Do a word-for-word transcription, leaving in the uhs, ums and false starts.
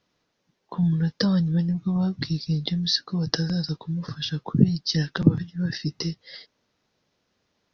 Ku munota wa nyuma nibwo babwiye King James ko batazaza kumufasha kubera ikiraka bari bafite